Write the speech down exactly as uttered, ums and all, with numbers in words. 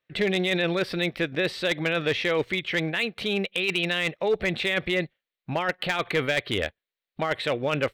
Tuning in and listening to this segment of the show featuring nineteen eighty-nine Open champion Mark Calcavecchia. Mark's a wonderful